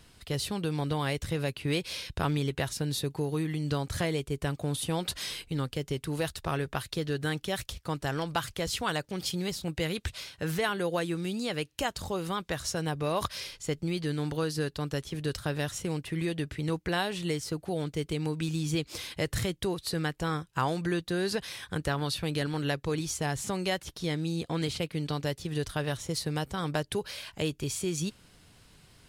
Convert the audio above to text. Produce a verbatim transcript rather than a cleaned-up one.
demandant à être évacuée. Parmi les personnes secourues, l'une d'entre elles était inconsciente. Une enquête est ouverte par le parquet de Dunkerque. Quant à l'embarcation, elle a continué son périple vers le Royaume-Uni avec quatre-vingts personnes à bord. Cette nuit, de nombreuses tentatives de traversée ont eu lieu depuis nos plages. Les secours ont été mobilisés très tôt ce matin à Ambleteuse. Intervention également de la police à Sangatte qui a mis en échec une tentative de traversée ce matin. Un bateau a été saisi.